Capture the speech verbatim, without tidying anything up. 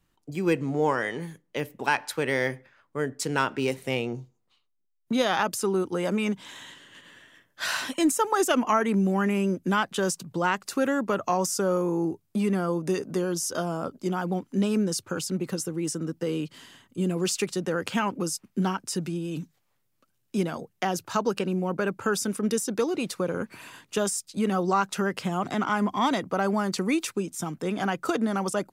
you would mourn if Black Twitter were to not be a thing. Yeah, absolutely. I mean, in some ways, I'm already mourning not just Black Twitter, but also, you know, the, there's, uh, you know, I won't name this person because the reason that they, you know, restricted their account was not to be, you know, as public anymore, but a person from Disability Twitter just, you know, locked her account and I'm on it. But I wanted to retweet something and I couldn't. And I was like,